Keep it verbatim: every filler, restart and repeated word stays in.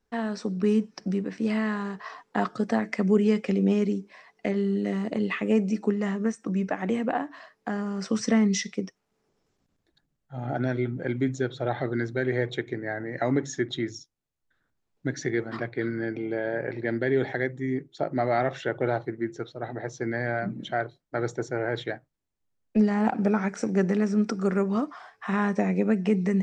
صبيط، بيبقى فيها آآ قطع كابوريا، كاليماري، ال الحاجات دي كلّها بس، وبيبقى عليها بقى آآ صوص رانش كده. آه، أنا ال البيتزا بصراحة بالنسبة لي هي chicken يعني أو mix cheese mix جبن، لكن ال الجمبري والحاجات دي بص ما باعرفش آكلها في البيتزا بصراحة، باحس إن هي مش عارف ما باستساغهاش يعني. لا، لأ، بالعكس بجد لازم تجرّبها، هتعجبك جدًا